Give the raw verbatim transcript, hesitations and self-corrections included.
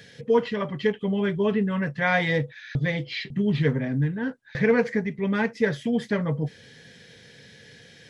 Počela početkom ove godine, ona traje već duže vremena. Hrvatska diplomacija sustavno